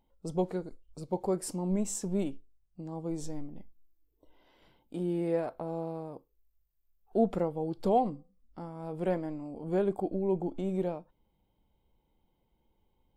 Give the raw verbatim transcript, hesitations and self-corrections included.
zbog, zbog kojeg smo mi svi na ovoj zemlji. I uh, upravo u tom uh, vremenu veliku ulogu igra